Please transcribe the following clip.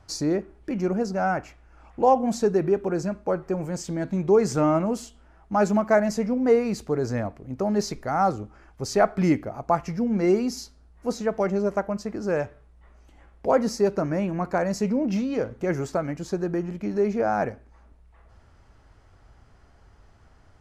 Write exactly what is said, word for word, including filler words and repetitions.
você pedir o resgate. Logo, um C D B, por exemplo, pode ter um vencimento em dois anos, mas uma carência de um mês, por exemplo. Então, nesse caso, você aplica, a partir de um mês, você já pode resgatar quando você quiser. Pode ser também uma carência de um dia, que é justamente o C D B de liquidez diária.